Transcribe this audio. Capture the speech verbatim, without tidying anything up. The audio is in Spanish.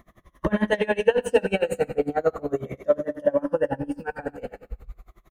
Con anterioridad se había desempeñado como director del trabajo de la misma cartera.